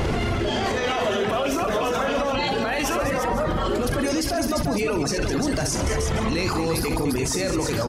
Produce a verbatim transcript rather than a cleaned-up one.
Los periodistas no pudieron hacer preguntas. Lejos de convencer lo que